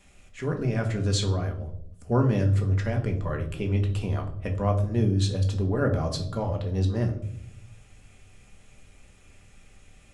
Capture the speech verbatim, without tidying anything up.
Shortly after this arrival, four men from a trapping party came into camp and brought the news as to the whereabouts of Gaunt and his men.